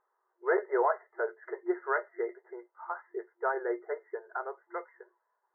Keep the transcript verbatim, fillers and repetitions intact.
Radioisotopes can differentiate between passive dilatation and obstruction.